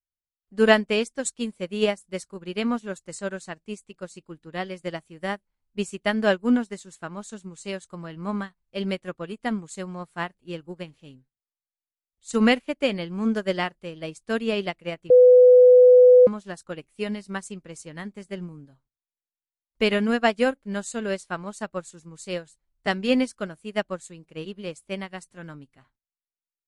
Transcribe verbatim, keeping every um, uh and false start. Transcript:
Durante estos quince días descubriremos los tesoros artísticos y culturales de la ciudad, visitando algunos de sus famosos museos como el MoMA, el Metropolitan Museum of Art y el Guggenheim. Sumérgete en el mundo del arte, la historia y la creatividad. Tenemos las colecciones más impresionantes del mundo. Pero Nueva York no solo es famosa por sus museos, también es conocida por su increíble escena gastronómica.